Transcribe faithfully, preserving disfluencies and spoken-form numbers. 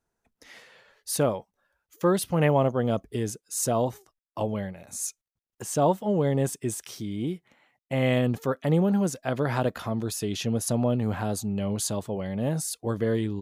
So first point I want to bring up is self-awareness. Self-awareness is key. And for anyone who has ever had a conversation with someone who has no self-awareness or very